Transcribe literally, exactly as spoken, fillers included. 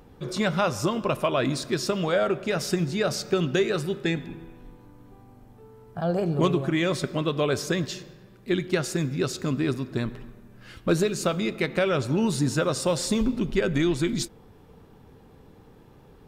Eu tinha razão para falar isso, que Samuel era o que acendia as candeias do templo. Aleluia. Quando criança, quando adolescente, ele que acendia as candeias do templo. Mas ele sabia que aquelas luzes eram só símbolo do que é Deus. Ele